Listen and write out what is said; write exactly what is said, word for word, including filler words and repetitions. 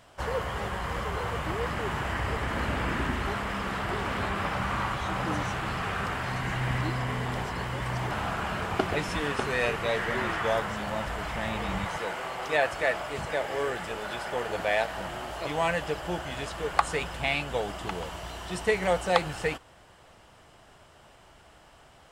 I seriously had a guy bring his dog to me once for training. He said, yeah, it's got it's got words. It'll just go to the bathroom. If you want it to poop, you just go say Kango to it. Just take it outside and say